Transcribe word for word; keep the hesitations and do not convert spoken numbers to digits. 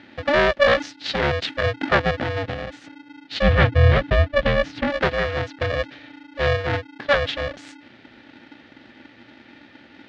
Ruthless judgment probabilities. She had nothing against her but her husband and her conscience.